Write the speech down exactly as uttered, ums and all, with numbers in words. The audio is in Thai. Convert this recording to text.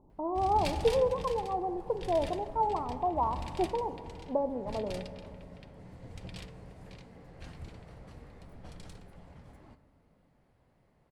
โอ้ที่นี่ต้องทำยังไงวันนี้คุณเจก็ไม่เข้าร้านก็วะคือก็เลยเดินหนีออกมาเลย